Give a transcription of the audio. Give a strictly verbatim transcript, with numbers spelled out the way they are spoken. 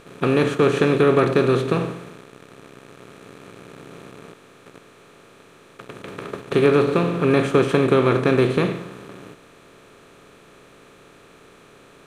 हम next question की ओर बढ़ते हैं दोस्तों। ठीक है दोस्तों, हम नेक्स्ट क्वेश्चन की ओर बढ़ते हैं। देखिए